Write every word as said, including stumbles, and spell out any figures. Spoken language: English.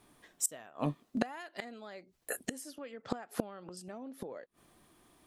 So that and like th- this is what your platform was known for.